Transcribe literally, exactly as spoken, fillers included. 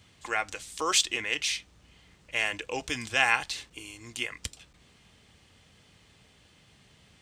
grab the first image and open that in GIMP.